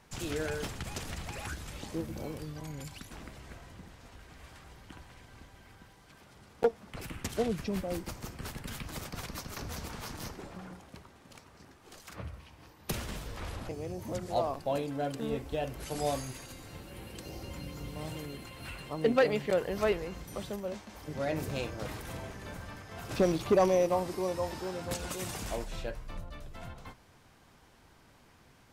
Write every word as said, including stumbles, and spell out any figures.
Here. Oh, oh, jump out. I'll find Remedy again, come on. Mommy. Mommy, invite me if you want, invite me, or somebody. We're in paper. Tim, just kill on me, don't have to go in, don't have to go in, don't have to go in. Oh shit.